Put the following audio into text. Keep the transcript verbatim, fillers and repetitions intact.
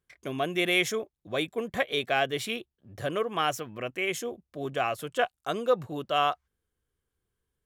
विष्णुमन्दिरेषु वैकुण्ठ एकादशी, धनुर्मासव्रतेषु पूजासु च अङ्गभूता।